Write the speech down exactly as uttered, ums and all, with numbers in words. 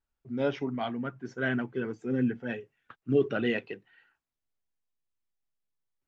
الناس والمعلومات تسرقنا وكده، بس انا اللي فاهم نقطه ليا كده.